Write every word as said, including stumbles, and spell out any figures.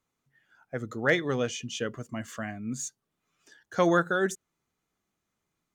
I have a great relationship with my friends, coworkers.